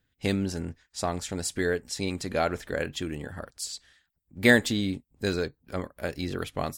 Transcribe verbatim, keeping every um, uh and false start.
hymns and songs from the Spirit, singing to God with gratitude in your hearts. Guarantee there's a, a, a easy response